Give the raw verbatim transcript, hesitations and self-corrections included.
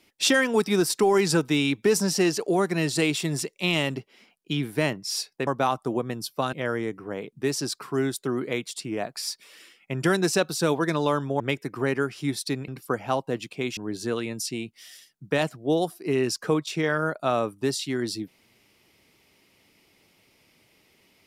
sharing with you the stories of the businesses, organizations, and events that are about the Women's Fun Area Great. This is Cruise Through H T X. And during this episode, we're going to learn more, make the Greater Houston for Health Education Resiliency. Beth Wolf is co-chair of this year's event.